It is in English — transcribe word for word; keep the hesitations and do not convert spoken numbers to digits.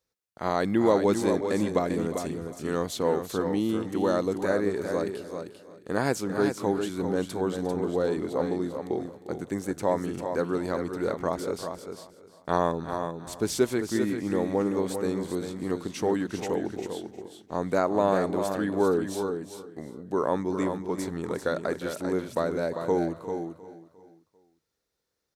uh, I knew uh, I wasn't, I knew I wasn't anybody, anybody on the team, on the team, you know. So, you know, for so me, for the way I looked at it is like, like, and I had some great coaches and mentors along the way. It was unbelievable. Like the things they taught me that really helped me through that process. Um, um, specifically, you know, one of those things was, you know, control your controllables. Um, that line, those three words, were unbelievable to me. Like I, I just lived by that code.